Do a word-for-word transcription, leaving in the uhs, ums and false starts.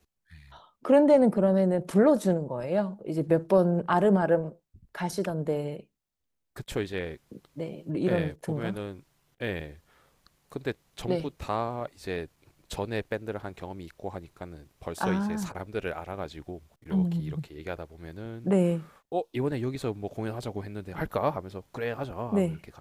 그런 데는 그러면은 불러주는 거예요? 이제 몇 번 아름아름 가시던데, 그쵸, 이제, 네, 이런 예, 루트인가? 보면은, 예, 근데 전부 네. 다 이제 전에 밴드를 한 경험이 있고 하니까는 벌써 이제 아, 사람들을 알아가지고 이렇게 음, 이렇게 얘기하다 보면은 네, 어 이번에 여기서 뭐 공연하자고 했는데 할까 하면서 그래 하자 하면 네. 이렇게